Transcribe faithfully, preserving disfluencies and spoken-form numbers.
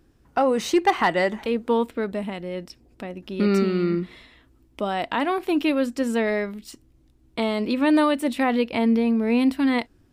Oh, was she beheaded? They both were beheaded by the guillotine. Mm. But I don't think it was deserved. And even though it's a tragic ending, Marie Antoinette